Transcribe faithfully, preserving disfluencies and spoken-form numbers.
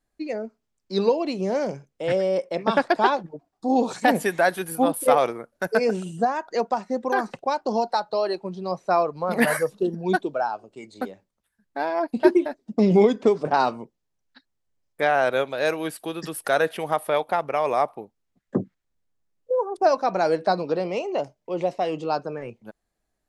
Lorient. E Lorient é, é marcado por... É a cidade dos dinossauros, né? Exato. Eu passei por umas quatro rotatórias com dinossauro, mano, mas eu fiquei muito bravo aquele dia. Muito bravo. Caramba, era o escudo dos caras, tinha um Rafael Cabral lá, pô. E o Rafael Cabral, ele tá no Grêmio ainda? Ou já saiu de lá também?